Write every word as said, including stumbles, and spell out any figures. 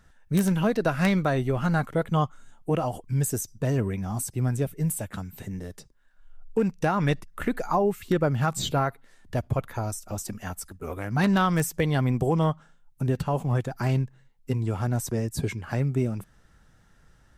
Wir sind heute daheim bei Johanna Gröckner oder auch Misses Bellringers, wie man sie auf Instagram findet. Und damit Glück auf hier beim Herzschlag, der Podcast aus dem Erzgebirge. Mein Name ist Benjamin Brunner und wir tauchen heute ein in Johannas Welt zwischen Heimweh und